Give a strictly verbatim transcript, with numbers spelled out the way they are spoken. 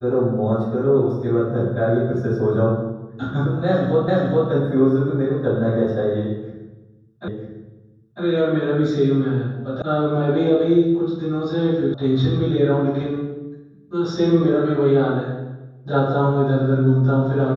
करो, मौज करो, उसके बाद घर पे आके फिर से सो जाओ। तो मैं बहुत बहुत कंफ्यूज हूँ कि मेरे को करना क्या चाहिए। अरे यार मेरा भी सेम है, पता मैं भी अभी कुछ दिनों से टेंशन भी ले रहा हूँ, लेकिन सेम मेरा भी वही हाल है। जाता हूँ इधर उधर घूमता हूँ, फिर